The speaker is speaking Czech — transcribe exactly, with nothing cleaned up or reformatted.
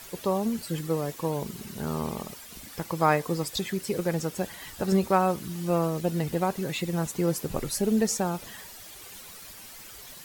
o tom, což bylo jako uh, taková jako zastřešující organizace. Ta vznikla v, ve dnech devátého až jedenáctého listopadu sedmdesát.